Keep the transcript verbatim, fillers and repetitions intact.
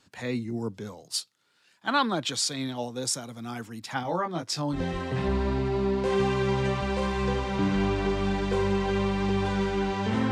pay your bills. And I'm not just saying all this out of an ivory tower. I'm not telling you.